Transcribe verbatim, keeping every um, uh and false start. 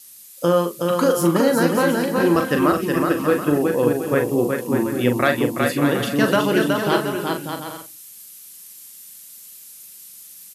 Тук за мен е най-важно и математиката, което я прави опасима, че тя дава резултат.